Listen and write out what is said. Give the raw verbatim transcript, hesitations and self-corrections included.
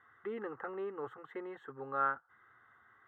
दि नोंथांनि नसुंसेनि सुबुङा